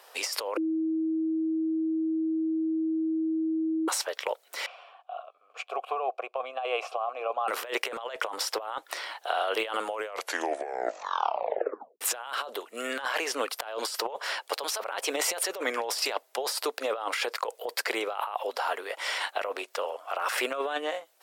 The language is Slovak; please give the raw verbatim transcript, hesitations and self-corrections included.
histórii a svetlo. Štruktúrou pripomína jej slávny román Veľké malé klamstvá Liane Moriartyová. Záhadu, nahryznúť tajomstvo, potom sa vráti mesiace do minulosti a postupne vám všetko odkrýva a odhaľuje. Robí to rafinovane,